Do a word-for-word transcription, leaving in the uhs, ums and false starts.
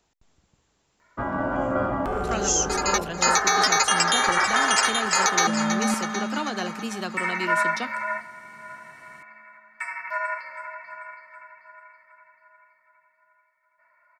Tra lavoro, scrive Francesco Bisozzi in Dopo lockdown ha finalizzato le donne messe a dura prova dalla crisi da coronavirus già